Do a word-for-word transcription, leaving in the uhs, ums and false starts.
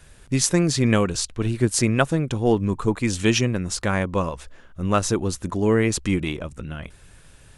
These things he noticed, but he could see nothing to hold Mukoki's vision in the sky above, unless it was the glorious beauty of the night.